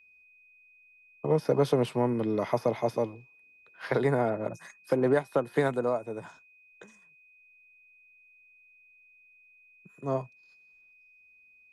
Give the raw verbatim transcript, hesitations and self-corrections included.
خلاص يا باشا، مش مهم اللي حصل حصل. خلينا في اللي بيحصل فينا دلوقتي ده. اه.